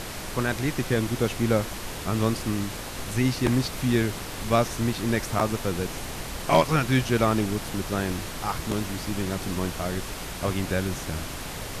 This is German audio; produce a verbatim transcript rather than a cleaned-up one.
von Athletik her ein guter Spieler. Ansonsten sehe ich hier nicht viel, was mich in Ekstase versetzt. Außer natürlich Jelani Woods mit seinen acht, neun Receiving, ganz um neun Targets. Aber gegen Dallas, ja.